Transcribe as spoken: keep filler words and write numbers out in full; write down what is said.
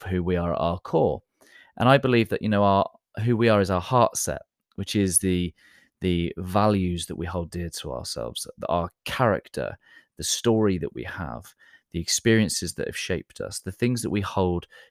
who we are at our core. And I believe that, you know, our who we are is our heart set, which is the the values that we hold dear to ourselves, our character, the story that we have, the experiences that have shaped us, the things that we hold